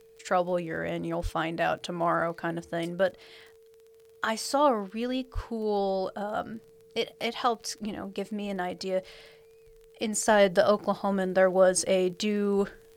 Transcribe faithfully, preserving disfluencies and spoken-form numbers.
trouble you're in, you'll find out tomorrow kind of thing. But I saw a really cool, um, it, it helped, you know, give me an idea. Inside the Oklahoman, there was a do